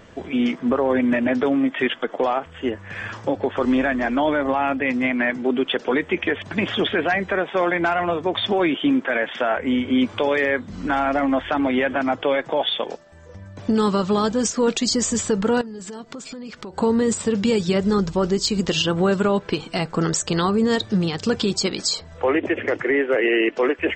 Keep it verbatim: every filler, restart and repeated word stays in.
i brojne nedoumice i špekulacije oko formiranja nove vlade, njene buduće politike. Nisu se zainteresovali naravno zbog svojih interesa i, i to je naravno samo jedan, a to je Kosovo. Nova vlada suočit će se sa brojem nezaposlenih po kome je Srbija jedna od vodećih država u Evropi. Ekonomski novinar Mijat Lakićević. Politička kriza i politički